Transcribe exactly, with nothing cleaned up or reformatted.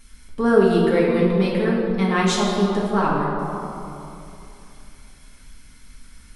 Blow, ye great wind maker, and I shall keep the flower.